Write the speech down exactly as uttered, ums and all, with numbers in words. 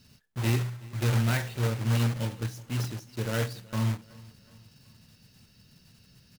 The vernacular name of the species derives from